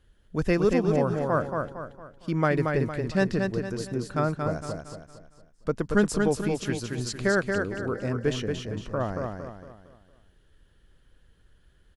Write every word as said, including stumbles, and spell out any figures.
With a little more heart, he might have been contented with this new conquest, but the principal features of his character were ambition and pride.